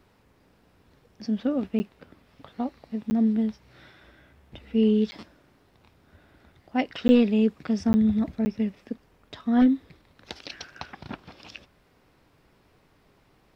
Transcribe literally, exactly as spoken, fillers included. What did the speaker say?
some sort of big clock with numbers to read quite clearly because I'm not very good with the time.